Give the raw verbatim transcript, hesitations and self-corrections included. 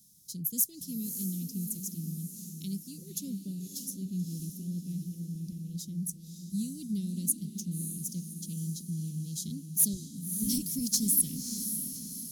This one came out in nineteen sixty-one, and if you were to watch Sleeping Beauty followed by one oh one Dalmatians, you would notice a drastic change in the animation. So, like Rachel said,